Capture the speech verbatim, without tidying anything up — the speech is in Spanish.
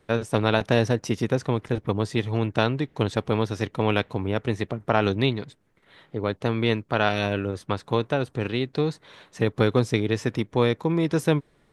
hasta una lata de salchichitas como que las podemos ir juntando y con eso podemos hacer como la comida principal para los niños. Igual también para los mascotas, los perritos, se puede conseguir ese tipo de comidas también